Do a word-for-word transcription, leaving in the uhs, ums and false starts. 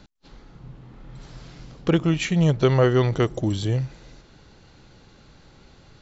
приключения домовенка кузи